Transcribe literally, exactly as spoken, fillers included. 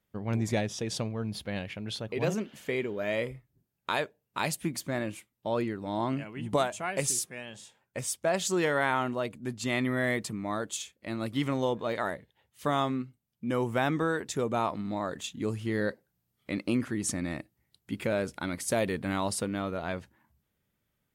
or one of these guys say some word in Spanish. I'm just like, it what? doesn't fade away. I I speak Spanish all year long. Yeah, we, but we try to speak Spanish. Especially around like the January to March, and like even a little like all right, from November to about March, you'll hear an increase in it because I'm excited, and I also know that I've